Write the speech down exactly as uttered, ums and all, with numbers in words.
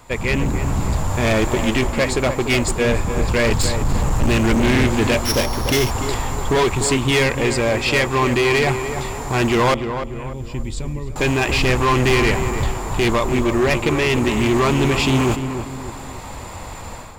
again, uh, but you do press it up against the, the threads and then remove the dipstick. Okay, so what we can see here is a chevroned area, and your oil should be somewhere within that chevroned area. Okay, but we would recommend that you run the machine with